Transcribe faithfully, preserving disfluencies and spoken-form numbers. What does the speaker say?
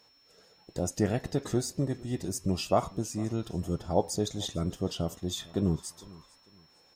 Das direkte Küstengebiet ist nur schwach besiedelt und wird hauptsächlich landwirtschaftlich genutzt.